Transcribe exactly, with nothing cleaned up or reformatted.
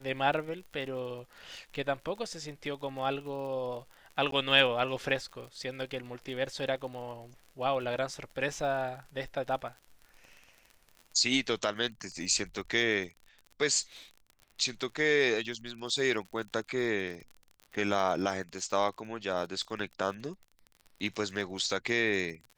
de Marvel, pero que tampoco se sintió como algo algo nuevo, algo fresco, siendo que el multiverso era como, wow, la gran sorpresa de esta etapa. Sí, totalmente. Y siento que, pues, siento que ellos mismos se dieron cuenta que, que la, la gente estaba como ya desconectando. Y pues me gusta que,